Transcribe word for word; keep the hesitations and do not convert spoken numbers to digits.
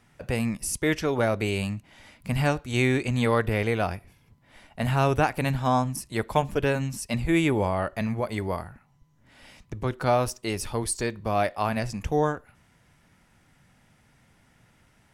developing spiritual well-being can help you in your daily life, and how that can enhance your confidence in who you are and what you are. The podcast is hosted by Ines and Tor.